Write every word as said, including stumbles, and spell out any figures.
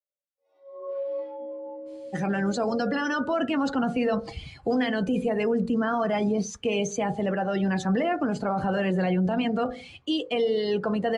Dejarlo en un segundo plano porque hemos conocido una noticia de última hora y es que se ha celebrado hoy una asamblea con los trabajadores del ayuntamiento y el comité de